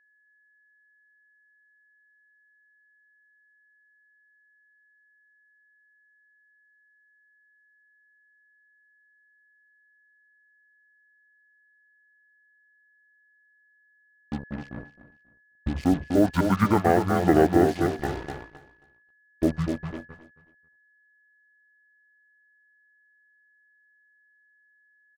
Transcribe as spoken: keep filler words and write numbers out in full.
तो जिंदगी का नाम ही लगातार